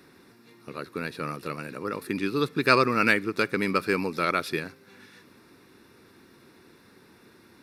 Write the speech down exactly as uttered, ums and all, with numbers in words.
el vaig conèixer d'una altra manera. Bueno, fins i tot explicaven una anècdota que a mi em va fer molta gràcia.